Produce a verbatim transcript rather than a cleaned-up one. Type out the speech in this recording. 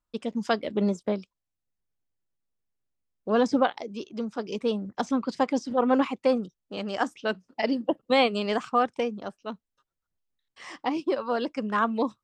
دي كانت مفاجأة بالنسبة لي. ولا سوبر دي دي مفاجأتين اصلا، كنت فاكرة سوبرمان واحد تاني يعني اصلا، قريب باتمان يعني، ده حوار تاني اصلا. ايوه بقول لك ابن عمه.